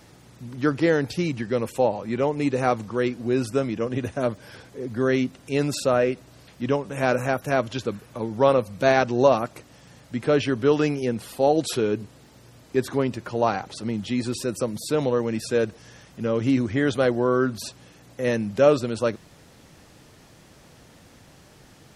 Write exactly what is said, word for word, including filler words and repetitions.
you're guaranteed you're going to fall. You don't need to have great wisdom. You don't need to have great insight. You don't have to have just a, a run of bad luck. Because you're building in falsehood, it's going to collapse. I mean, Jesus said something similar when he said, you know, he who hears my words and does them is like